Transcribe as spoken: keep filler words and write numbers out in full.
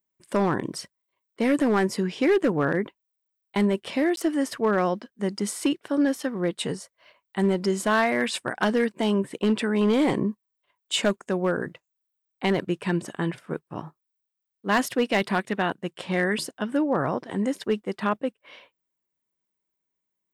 thorns. They're the ones who hear the word, and the cares of this world, the deceitfulness of riches, and the desires for other things entering in, choke the word, and it becomes unfruitful. Last week I talked about the cares of the world, and this week the topic